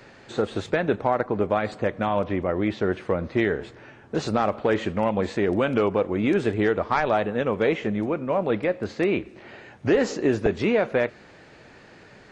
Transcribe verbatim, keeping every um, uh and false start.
Of suspended particle device technology by Research Frontiers. This is not a place you'd normally see a window, but we use it here to highlight an innovation you wouldn't normally get to see. This is the G F X